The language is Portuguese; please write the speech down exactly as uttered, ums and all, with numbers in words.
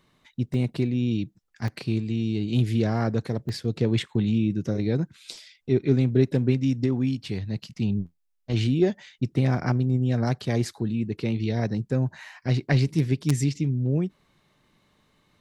e tem aquele aquele enviado, aquela pessoa que é o escolhido, tá ligado? Eu, eu lembrei também de The Witcher, né? Que tem magia e tem a, a menininha lá que é a escolhida, que é a enviada. Então, a, a gente vê que existe muito